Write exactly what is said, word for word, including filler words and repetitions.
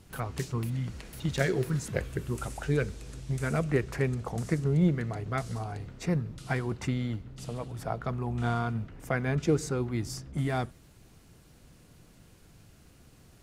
ข่าวเทคโนโลยีที่ใช้ OpenStack เป็นตัวขับเคลื่อนมีการอัปเดตเทรนด์ของเทคโนโลยีใหม่ๆมากมายเช่น ไอ โอ ที สำหรับอุตสาหกรรมโรงงาน Financial Service อี อาร์ พี